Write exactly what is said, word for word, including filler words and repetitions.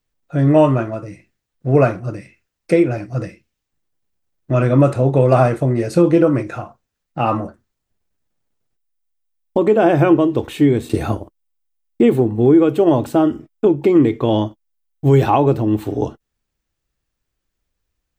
去安慰我哋、鼓勵我哋、激勵我哋。我哋咁嘅禱告啦，係奉耶穌基督名求，阿門。我記得喺香港讀書嘅時候，幾乎每個中學生都經歷過會考嘅痛苦。